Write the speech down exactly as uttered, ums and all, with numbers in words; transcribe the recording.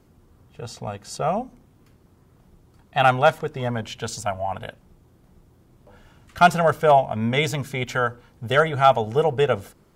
just like so. And I'm left with the image just as I wanted it. Content over fill, amazing feature. There you have a little bit of